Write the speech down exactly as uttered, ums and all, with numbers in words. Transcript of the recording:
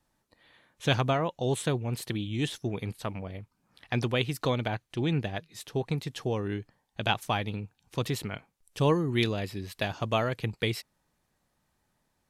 So Haibara also wants to be useful in some way, and the way he's gone about doing that is talking to Toru about fighting Fortissimo. Toru realizes that Haibara can basically